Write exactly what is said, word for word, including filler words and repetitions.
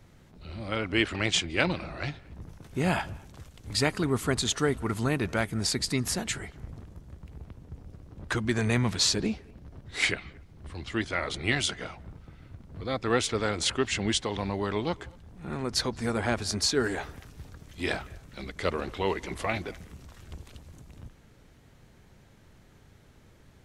Well, that'd be from ancient Yemen, all right? Yeah. Exactly where Francis Drake would have landed back in the sixteenth century. Could be the name of a city? Yeah, from three thousand years ago. Without the rest of that inscription, we still don't know where to look. Well, let's hope the other half is in Syria. Yeah, and the Cutter and Chloe can find it.